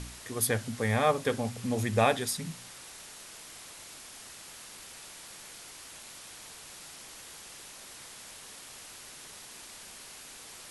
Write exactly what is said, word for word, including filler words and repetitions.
que você acompanhava? Tem alguma novidade assim?